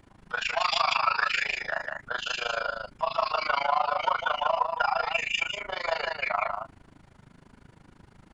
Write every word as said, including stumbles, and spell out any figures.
بس والله هذا الشيء يعني بس فقط انه هذا مؤتمر تعالي شنو يعني